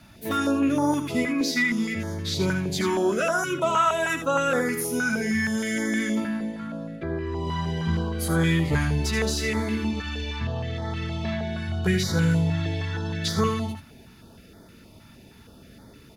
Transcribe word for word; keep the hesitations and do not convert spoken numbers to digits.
愤怒平息，神就能白白赐予。虽然艰辛，被神称。